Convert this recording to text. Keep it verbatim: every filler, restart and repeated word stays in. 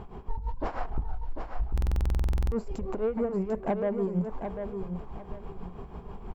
русский трейлер век адалин